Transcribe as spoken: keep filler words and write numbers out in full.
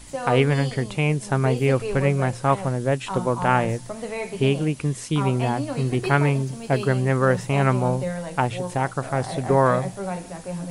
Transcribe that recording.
So I even me, entertained some idea of putting myself on a vegetable um, diet, vaguely conceiving um, that, you know, in becoming a graminivorous animal, I should sacrifice to Dora. I, I forgot exactly how